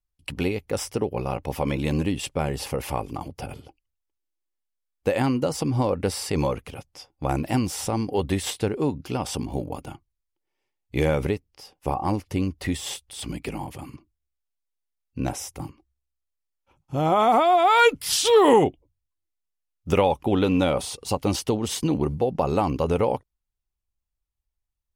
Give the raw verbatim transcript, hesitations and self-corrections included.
bleka strålar på familjen Rysbergs förfallna hotell. Det enda som hördes i mörkret var en ensam och dyster uggla som hoade. I övrigt var allting tyst som i graven. Nästan. Atsu! Drak-Olle nös så att en stor snorbobba landade rakt